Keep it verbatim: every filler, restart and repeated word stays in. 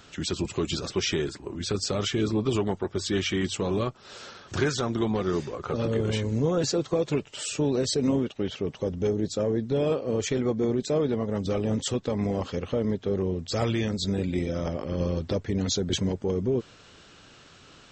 ვისაც უცხოეთში წასვლა შეეძლო, ვისაც არ შეეძლო და ზოგმა პროფესია შეიცვალა. დღეს რა მდგომარეობაა ქართულ? ნუ ესე ვთქვათ, რომ სულ ესე ნოვიტყვით, რომ ვთქვათ, ბევრი წავიდა, შეიძლება ბევრი წავიდა, მაგრამ ძალიან ცოტა მოახერხა, იმიტომ რომ ძალიან ძნელია დაფინანსების მოპოვება.